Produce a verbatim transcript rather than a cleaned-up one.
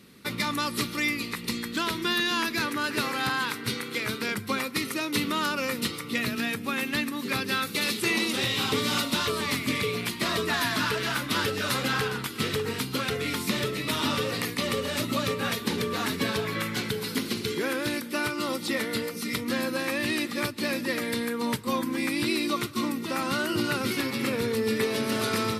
Hágame sufrir, no me haga más llorar, que después dice mi madre que después no hay mucha ya que sí. No me haga más sufrir, que te haga más llorar, que después dice mi madre que después no hay mucha ya. Que esta noche si me dejas te llevo conmigo a contar las estrellas.